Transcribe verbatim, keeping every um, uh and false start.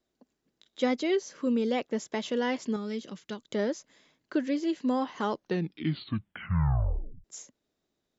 Judges who may lack the specialized knowledge of doctors could receive more help than institutes.